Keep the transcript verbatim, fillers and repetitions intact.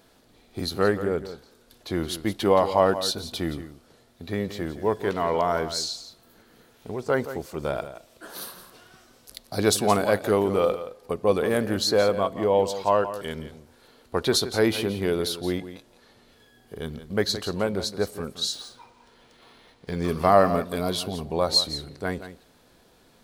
He's very good to speak to our hearts and to continue to work in our lives. And we're thankful for that. I just want to echo the, what Brother Andrew said about you all's heart and participation here this week. And it makes a tremendous difference in the environment. And I just want to bless you and thank you.